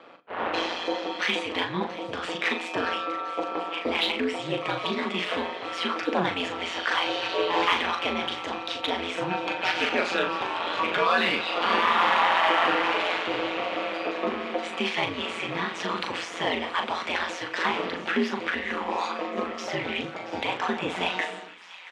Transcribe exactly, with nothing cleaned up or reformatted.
Précédemment dans Secret Story. La jalousie est un vilain défaut, surtout dans la maison des secrets. Alors qu'un habitant quitte la maison... Personne. Et Coralie. Stéphanie et Sénat se retrouvent seuls à porter un secret de plus en plus lourd. Celui d'être des ex.